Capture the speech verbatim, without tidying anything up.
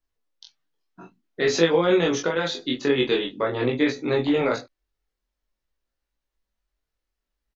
Ez zegoen euskaraz hitz egiterik, baina nik ez nekien gaztelaniaz.